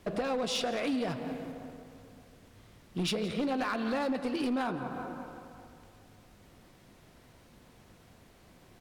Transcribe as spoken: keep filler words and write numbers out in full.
الفتاوى الشرعية لشيخنا العلامة الإمام